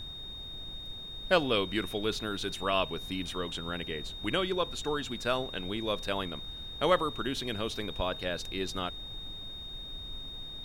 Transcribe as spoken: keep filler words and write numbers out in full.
Hello, beautiful listeners. It's Rob with Thieves, Rogues, and Renegades. We know you love the stories we tell, and we love telling them. However, producing and hosting the podcast is not